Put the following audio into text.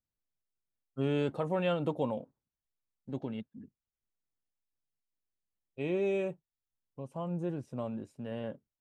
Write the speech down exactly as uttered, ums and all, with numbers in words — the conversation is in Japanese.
えー、カリフォルニアのどこの、どこに行ってる？えー、ロサンゼルスなんですね。